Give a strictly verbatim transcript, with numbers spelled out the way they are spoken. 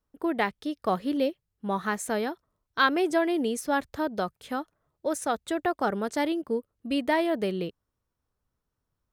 କୁ ଡାକି କହିଲେ, ମହାଶୟ, ଆମେ ଜଣେ ନିଃସ୍ଵାର୍ଥ ଦକ୍ଷ ଓ ସଚ୍ଚୋଟ କର୍ମଚାରୀଙ୍କୁ ବିଦାୟ ଦେଲେ ।